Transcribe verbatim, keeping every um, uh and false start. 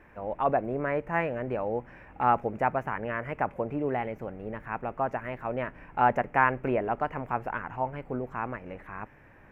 เดี๋ยวเอาแบบนี้ไหมถ้าอย่างนั้นเดี๋ยวผมจะประสานงานให้กับคนที่ดูแลในส่วนนี้นะครับแล้วก็จะให้เขาเนี่ยจัดการเปลี่ยนแล้วก็ทำความสะอาดห้องให้คุณลูกค้าใหม่เลยครับ